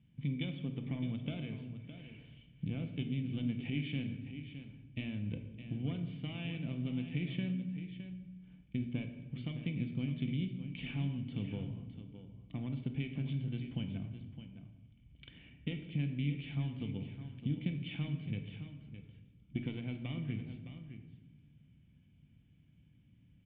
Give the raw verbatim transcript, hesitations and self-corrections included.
You can guess what the problem with that is. Yes, it means limitation. And one sign of limitation is that something is going to be countable. I want us to pay attention to this point now. It can be countable. You can count it because it has boundaries.